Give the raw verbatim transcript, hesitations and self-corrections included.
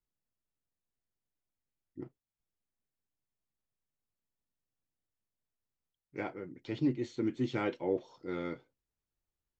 Ja, ähm, Technik ist mit Sicherheit auch äh,